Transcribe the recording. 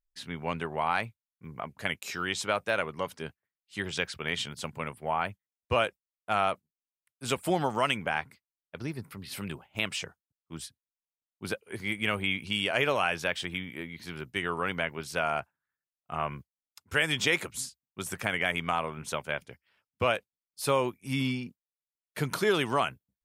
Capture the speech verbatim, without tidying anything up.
Makes me wonder why. I'm, I'm kind of curious about that. I would love to hear his explanation at some point of why. But uh, there's a former running back, I believe from he's from New Hampshire, who's was you know he he idolized actually he because he was a bigger running back was uh, um, Brandon Jacobs was the kind of guy he modeled himself after. But so he can clearly run.